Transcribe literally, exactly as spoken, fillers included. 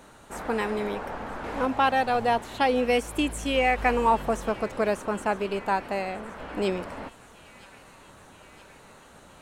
Spuneam nimic. Îmi pare rău de așa investiție că nu au fost făcut cu responsabilitate nimic.